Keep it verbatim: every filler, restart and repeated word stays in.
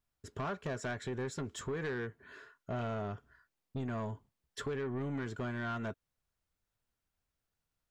this podcast, actually, there's some Twitter, uh, you know, Twitter rumors going around that